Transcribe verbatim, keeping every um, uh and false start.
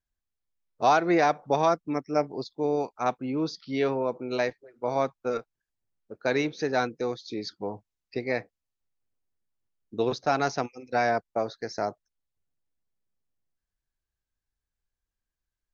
और भी आप बहुत मतलब उसको आप यूज किए हो अपनी लाइफ में, बहुत करीब से जानते हो उस चीज को। ठीक है। दोस्ताना संबंध रहा है आपका उसके साथ।